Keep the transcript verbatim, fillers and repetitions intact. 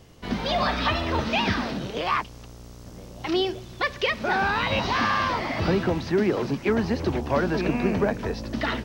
You want honeycomb now? Yes! I mean, let's get some. Honeycomb! Honeycomb cereal is an irresistible part of this complete breakfast. Got it.